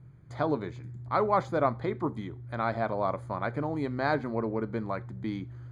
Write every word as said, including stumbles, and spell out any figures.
television. I watched that on pay-per-view, and I had a lot of fun. I can only imagine what it would have been like to be